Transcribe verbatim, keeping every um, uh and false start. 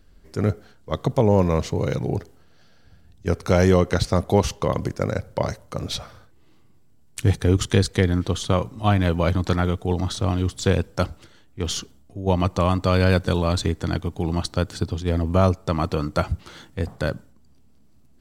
vaikkapa luonnonsuojeluun, jotka ei oikeastaan koskaan pitäneet paikkansa. Ehkä yksi keskeinen tuossa aineenvaihdunta näkökulmassa on just se, että jos huomataan tai ajatellaan siitä näkökulmasta, että se tosiaan on välttämätöntä, että